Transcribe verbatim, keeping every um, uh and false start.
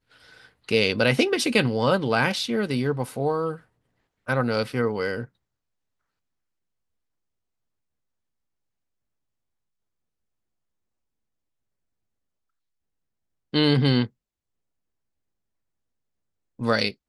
game. But I think Michigan won last year or the year before. I don't know if you're aware. Hmm. Right.